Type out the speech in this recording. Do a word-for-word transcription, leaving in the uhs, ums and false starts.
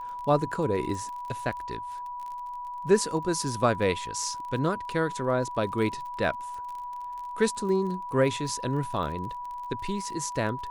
while the coda is effective. This opus is vivacious, but not characterized by great depth. Crystalline, gracious, and refined, the piece is stamped